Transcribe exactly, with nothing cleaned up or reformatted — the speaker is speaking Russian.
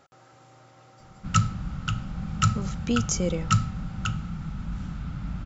в питере